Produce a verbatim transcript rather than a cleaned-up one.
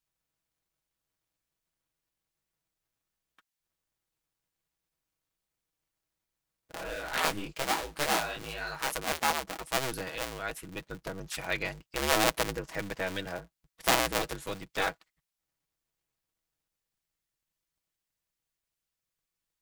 عادي كده او كده يعني، على حسب انت قاعد على فاضي وزهقان وقاعد في البيت ما بتعملش حاجه، يعني ايه الهوايات اللي انت بتحب تعملها بتعمل في الوقت الفاضي بتاعك؟